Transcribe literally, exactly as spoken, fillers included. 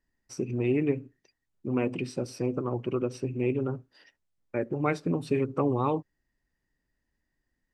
Cermelha, um metro e sessenta na altura da Cermelha, né? É, por mais que não seja tão alto,